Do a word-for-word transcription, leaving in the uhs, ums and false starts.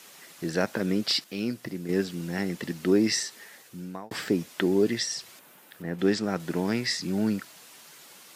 exatamente entre mesmo, né, entre dois malfeitores, né, dois ladrões, e um